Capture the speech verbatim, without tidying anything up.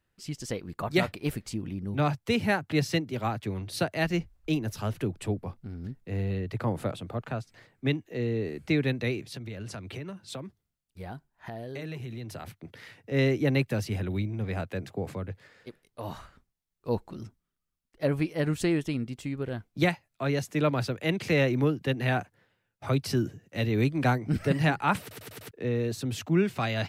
Sidste sag, vi er godt ja. nok effektive lige nu. Når det her bliver sendt i radioen, så er det enogtredivte oktober. Mm-hmm. Øh, det kommer før som podcast. Men øh, det er jo den dag, som vi alle sammen kender som ja, hal- Allehelgens aften. Øh, jeg nægter at sige Halloween, når vi har et dansk ord for det. Åh, oh. oh, Gud. Er du, er du seriøst en af de typer der? Ja, og jeg stiller mig som anklager imod den her højtid. Er det jo ikke engang den her aften, øh, som skulle fejre